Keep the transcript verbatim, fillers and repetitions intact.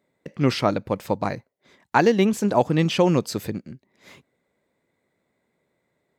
Ethnoschallepod vorbei. Alle Links sind auch in den Shownotes zu finden.